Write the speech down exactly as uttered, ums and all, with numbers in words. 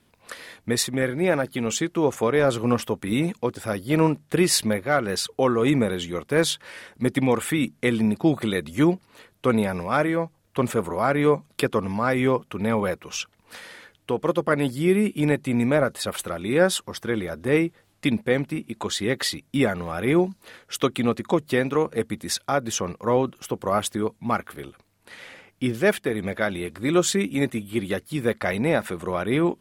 Με σημερινή ανακοίνωσή του, ο φορέας γνωστοποιεί ότι θα γίνουν τρεις μεγάλες ολοήμερες γιορτές με τη μορφή ελληνικού γλεντιού τον Ιανουάριο, τον Φεβρουάριο και τον Μάιο του νέου έτους. Το πρώτο πανηγύρι είναι την ημέρα της Αυστραλίας, Australia Day, την πέμπτη εικοστή έκτη Ιανουαρίου, στο κοινοτικό κέντρο επί της Addison Road στο προάστιο Markville. Η δεύτερη μεγάλη εκδήλωση είναι την Κυριακή δεκαεννέα Φεβρουαρίου